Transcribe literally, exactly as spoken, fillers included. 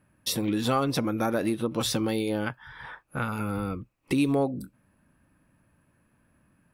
ng Luzon, samantala dito po sa may uh, uh, timog